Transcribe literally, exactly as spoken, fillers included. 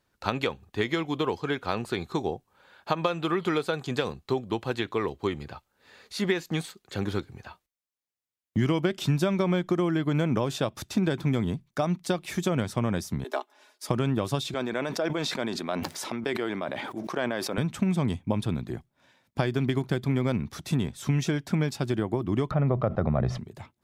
강경, 대결 구도로 흐를 가능성이 크고 한반도를 둘러싼 긴장은 더욱 높아질 걸로 보입니다. 씨비에스 뉴스 장규석입니다. 유럽의 긴장감을 끌어올리고 있는 러시아 푸틴 대통령이 깜짝 휴전을 선언했습니다. 서른여섯 시간이라는 짧은 시간이지만 삼백여일 만에 우크라이나에서는 총성이 멈췄는데요. 바이든 미국 대통령은 푸틴이 숨 쉴 틈을 찾으려고 노력하는 것 같다고 말했습니다.